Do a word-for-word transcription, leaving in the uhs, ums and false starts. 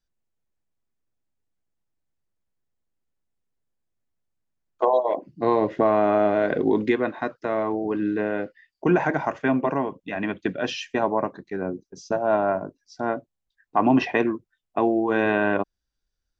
اه اه ف والجبن حتى وال كل حاجة حرفيا بره يعني ما بتبقاش فيها بركة كده، بتحسها تحسها طعمها مش حلو. او